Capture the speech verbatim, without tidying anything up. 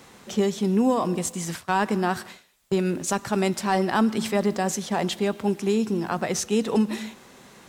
Kirche nur, um jetzt diese Frage nach dem sakramentalen Amt, ich werde da sicher einen Schwerpunkt legen, aber es geht um